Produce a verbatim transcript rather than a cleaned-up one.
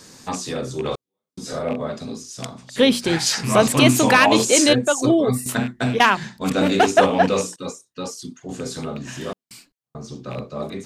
machst du ja so, dass Sozialarbeiter, das ist ja einfach so. Richtig, sonst gehst du gar nicht in den Beruf. Ja. Und dann geht es darum, das, das, das zu professionalisieren. Also da, da geht es